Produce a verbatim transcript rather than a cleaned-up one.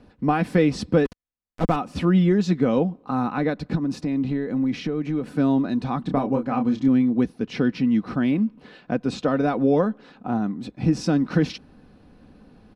my face, but about three years ago, uh, I got to come and stand here, and we showed you a film and talked about what God was doing with the church in Ukraine at the start of that war. Um, his son Christian